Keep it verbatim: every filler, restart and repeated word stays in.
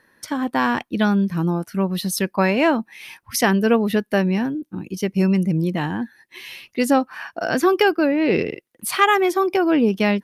차다 이런 단어 들어보셨을 거예요. 혹시 안 들어보셨다면 어 이제 배우면 됩니다. 그래서 어 성격을 사람의 성격을 얘기할